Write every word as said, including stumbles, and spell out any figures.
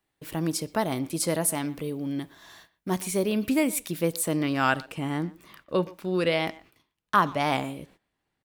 Fra amici e parenti c'era sempre un «Ma ti sei riempita di schifezze a New York, eh?» Oppure «Ah beh,